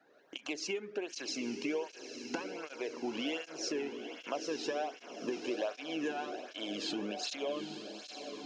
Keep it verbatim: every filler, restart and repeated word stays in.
y que siempre se sintió tan nuevejuliense, más allá de que la vida y su misión